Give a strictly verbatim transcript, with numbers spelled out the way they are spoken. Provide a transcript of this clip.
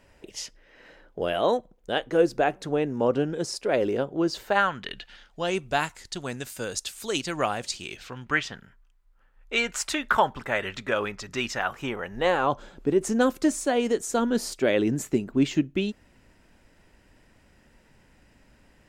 Well, that goes back to when modern Australia was founded, way back to when the first fleet arrived here from Britain. It's too complicated to go into detail here and now, but it's enough to say that some Australians think we should be